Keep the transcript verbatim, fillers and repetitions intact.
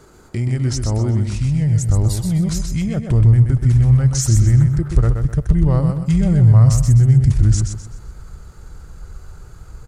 en el estado de Virginia, en Estados Unidos, y actualmente tiene una excelente práctica privada y además tiene veintitrés